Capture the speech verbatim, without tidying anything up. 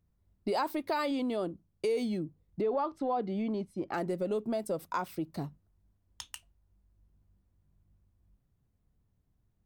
The African Union (A U) dey work toward the unity and development of Africa.